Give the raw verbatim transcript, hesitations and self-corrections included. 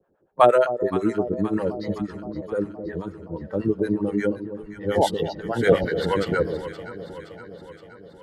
para el hijo de hermano artístico, montándote en un avión,